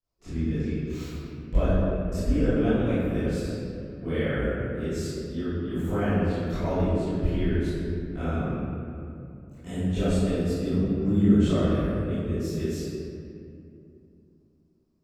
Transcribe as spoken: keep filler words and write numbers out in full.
to be busy. But to be at an event like this, where it's your your friends, your colleagues, your peers, um, and just and it's you know leaders are there. I mean, it's it's